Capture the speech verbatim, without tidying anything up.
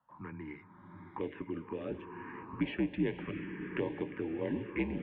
ঘটনা নিয়ে কথা বলবো আজ। বিষয়টি এখন talk of the world any